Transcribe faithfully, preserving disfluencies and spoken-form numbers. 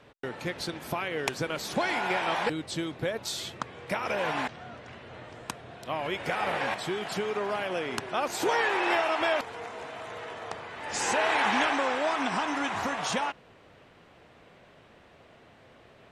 Kicks and fires and a swing and a two two pitch. Got him. Oh, he got him. two two to Riley. A swing and a miss. Save number one hundred for John.